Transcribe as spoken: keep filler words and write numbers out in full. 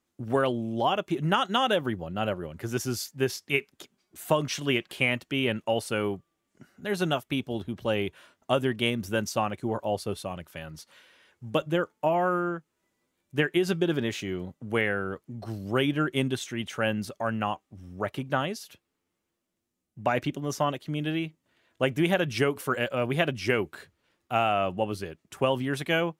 where a lot of people, not not everyone, not everyone, because this is this it functionally it can't be, and also there's enough people who play other games than Sonic who are also Sonic fans, but there are there is a bit of an issue where greater industry trends are not recognized by people in the Sonic community. Like we had a joke for uh, we had a joke. Uh, what was it? twelve years ago,